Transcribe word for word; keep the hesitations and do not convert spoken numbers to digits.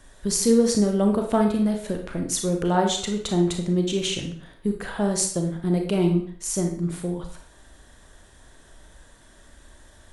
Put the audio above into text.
Pursuers, no longer finding their footprints, were obliged to return to the magician, who cursed them and again sent them forth.